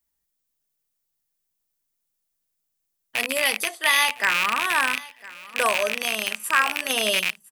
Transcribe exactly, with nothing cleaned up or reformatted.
Hình như là chất da có à, Độ nè, Phong nè,